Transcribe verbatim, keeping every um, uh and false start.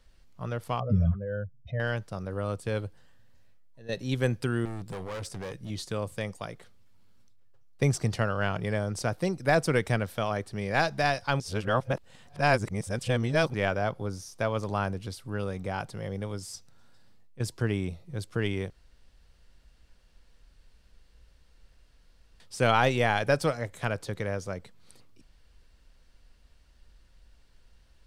on their father, yeah. on their parent, on their relative. And that even through the worst of it, you still think like things can turn around, you know? And so I think that's what it kind of felt like to me. That, that I'm that is a sense. I mean, that, yeah, that was, that was a line that just really got to me. I mean, it was, it was pretty, it was pretty. So I, yeah, that's what I kind of took it as, like,